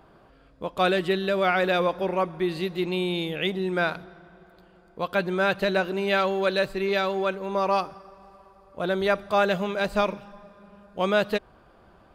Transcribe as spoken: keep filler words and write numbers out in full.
وقال جل وعلا: وقل رب زدني علما. وقد مات الأغنياء والأثرياء والأمراء ولم يبقى لهم أثر، ومات